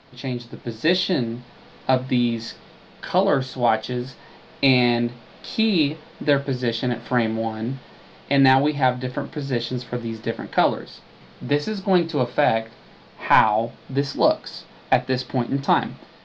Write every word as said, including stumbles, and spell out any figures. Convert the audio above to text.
change the position of these color swatches and key their position at frame one, and now we have different positions for these different colors. This is going to affect how this looks at this point in time.